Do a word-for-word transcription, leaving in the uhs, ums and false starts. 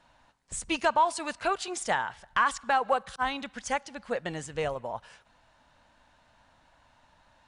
Speak up also with coaching staff. Ask about what kind of protective equipment is available.